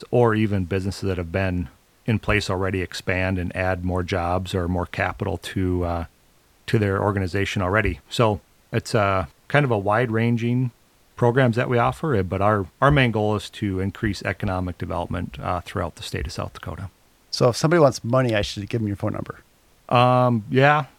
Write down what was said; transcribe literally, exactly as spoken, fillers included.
or even businesses that have been in place already expand and add more jobs or more capital to uh, to their organization already. So it's uh, kind of a wide-ranging programs that we offer, but our, our main goal is to increase economic development uh, throughout the state of South Dakota. So if somebody wants money, I should give them your phone number. Um, yeah,